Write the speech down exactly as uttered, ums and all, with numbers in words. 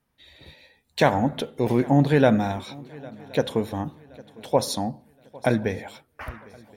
quarante rue André Lamarre, quatre-vingts, trois cents, Albert